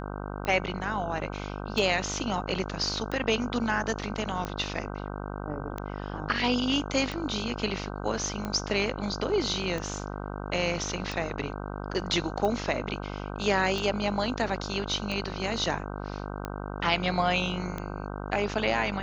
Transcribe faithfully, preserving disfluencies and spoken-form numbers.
febre na hora. E é assim, ó, ele tá super bem, do nada trinta e nove de febre. Aí teve um dia que ele ficou assim, uns, tre- uns dois dias é, sem febre. Eu digo, com febre. E aí a minha mãe tava aqui, eu tinha ido viajar. Aí minha mãe... Aí eu falei, ai mãe,